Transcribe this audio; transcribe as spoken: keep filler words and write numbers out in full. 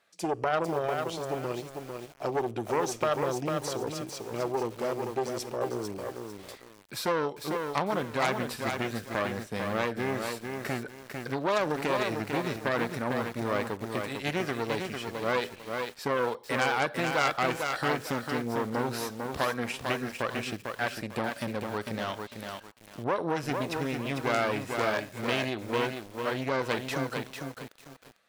To the bottom line, which is the money, I would have diversified my lead sources, and I would have gotten a business partner earlier. So, so I want to dive into the business partner thing, right? Because the way I look at it is the business partner can almost be like a, it, it is a relationship, right? So, and I, I think I, I've heard something where most partners, business partnerships actually don't end up working out. What was it between you guys that made it work? Are you guys like two?